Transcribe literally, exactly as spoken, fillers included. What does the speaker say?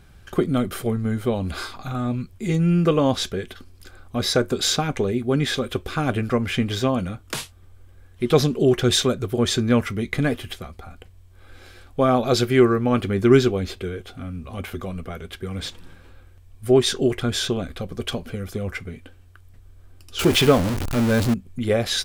Quick note before we move on. Um, in the last bit I said that sadly when you select a pad in Drum Machine Designer it doesn't auto select the voice and the Ultrabeat connected to that pad. Well, as a viewer reminded me, there is a way to do it, and I'd forgotten about it to be honest. Voice auto select up at the top here of the Ultrabeat. Switch it on and then yes,